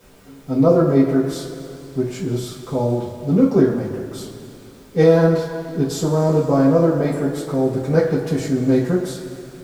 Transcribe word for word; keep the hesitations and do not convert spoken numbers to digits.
another matrix which is called the nuclear matrix. And it's surrounded by another matrix called the connective tissue matrix,